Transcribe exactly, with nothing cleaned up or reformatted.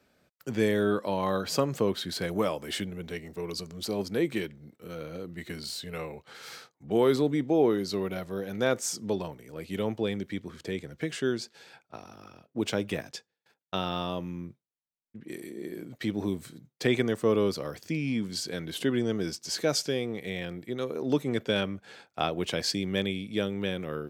there are some folks who say, well, they shouldn't have been taking photos of themselves naked uh, because, you know, boys will be boys or whatever. And that's baloney. Like, you don't blame the people who've taken the pictures, uh, which I get. Um, people who've taken their photos are thieves, and distributing them is disgusting. And, you know, looking at them, uh, which I see many young men or